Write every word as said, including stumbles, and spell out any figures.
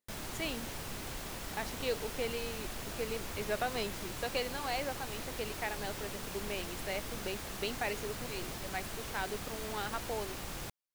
Sim. Acho que o que ele. O que ele. Exatamente. Só que ele não é exatamente aquele caramelo, por exemplo, do meme, certo? Bem, bem parecido com ele. É mais puxado pra uma raposa.